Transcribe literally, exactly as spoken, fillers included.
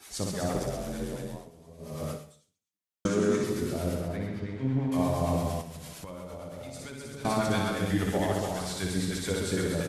som jag uh, but uh, he spent some time in, in beautiful art. It's just